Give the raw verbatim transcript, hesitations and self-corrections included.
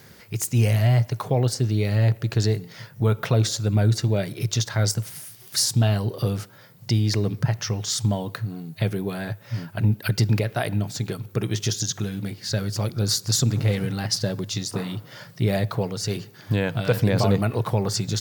It's the air, the quality of the air, because it we're close to the motorway. It just has the f- smell of diesel and petrol smog mm. everywhere. Mm. And I didn't get that in Nottingham, but it was just as gloomy. So it's like there's there's something here in Leicester, which is the, the air quality, yeah, uh, definitely the environmental quality just